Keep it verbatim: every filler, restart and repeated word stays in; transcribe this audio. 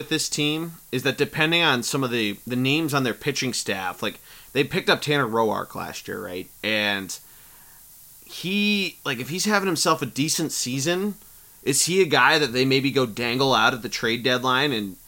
with this team is that depending on some of the, the names on their pitching staff, like they picked up Tanner Roark last year, right? And he, like if he's having himself a decent season, is he a guy that they maybe go dangle out at the trade deadline and